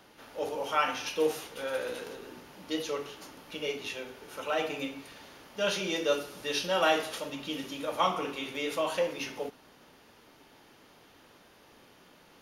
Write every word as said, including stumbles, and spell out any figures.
over organische stof, uh, dit soort kinetische vergelijkingen, dan zie je dat de snelheid van die kinetiek afhankelijk is weer van chemische componenten.